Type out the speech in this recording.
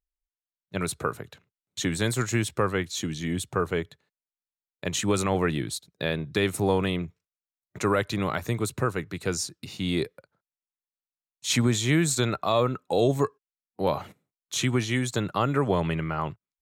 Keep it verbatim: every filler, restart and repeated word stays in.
And it was perfect. She was introduced perfect. She was used perfect. And she wasn't overused. And Dave Filoni directing, I think, was perfect because he, she was used an un, over, well, she was used an underwhelming amount